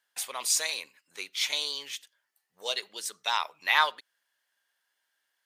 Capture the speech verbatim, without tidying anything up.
That's what I'm saying. They changed what it was about. Now